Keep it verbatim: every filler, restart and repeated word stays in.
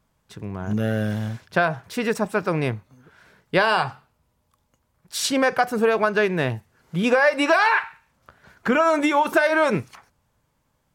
정말. 네. 자, 치즈 찹쌀떡님. 야, 치맥 같은 소리하고 앉아있네. 니가 해, 니가! 그러는 니 옷 스타일은